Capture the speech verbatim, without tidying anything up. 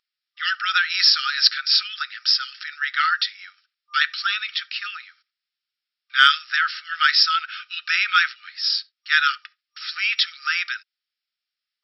Your brother Esau is consoling himself in regard to you, by planning to kill you. Now, therefore, my son, obey my voice. Get up, flee to Laban.